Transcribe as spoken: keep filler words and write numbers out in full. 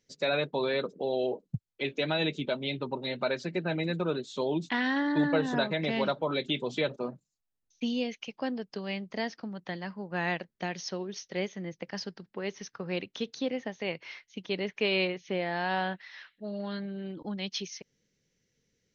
escala de poder o el tema del equipamiento, porque me parece que también dentro de Souls tu Ah, personaje ok. mejora por el equipo, ¿cierto? Sí, es que cuando tú entras como tal a jugar Dark Souls tres, en este caso tú puedes escoger qué quieres hacer. Si quieres que sea un, un hechicero